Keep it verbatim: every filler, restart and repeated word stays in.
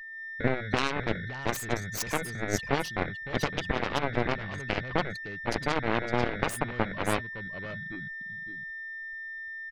Äh, Wahnsinn. Ja, das, das, das kannst du nicht vorstellen. Ich habe nicht mal eine Ahnung, woher dieses Geld kommt. Geld. Ich habe einen neuen Massen bekommen, aber